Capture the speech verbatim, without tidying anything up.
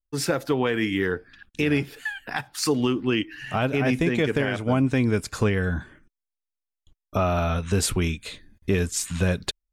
just have to wait a year. Anything, absolutely. I, I think if there's happen. one thing that's clear uh, this week, it's that